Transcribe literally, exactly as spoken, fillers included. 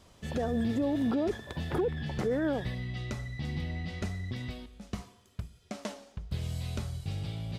Smells so good. Good girl.